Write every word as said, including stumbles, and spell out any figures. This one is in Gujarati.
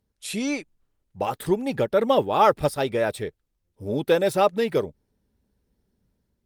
છી! બાથરૂમની ગટરમાં વાળ ફસાઈ ગયા છે. હું તેને સાફ નહીં કરું.